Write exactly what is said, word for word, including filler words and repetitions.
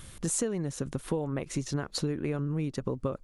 The silliness of the form makes it an absolutely unreadable book.